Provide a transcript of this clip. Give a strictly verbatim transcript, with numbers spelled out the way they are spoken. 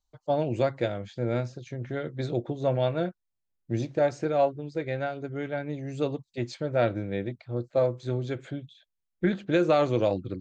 bana uzak gelmiş nedense. Çünkü biz okul zamanı müzik dersleri aldığımızda genelde böyle hani yüz alıp geçme derdindeydik. Hatta bize hoca flüt, flüt bile zar zor aldırdı.